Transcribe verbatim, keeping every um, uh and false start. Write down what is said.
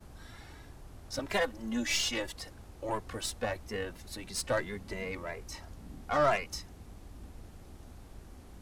some kind of new shift or perspective so you can start your day right. All right.